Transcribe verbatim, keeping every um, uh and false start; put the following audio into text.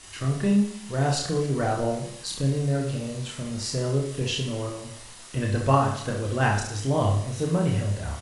Drunken, rascally rabble spending their gains from the sale of fish and oil in a debauch that would last as long as their money held out.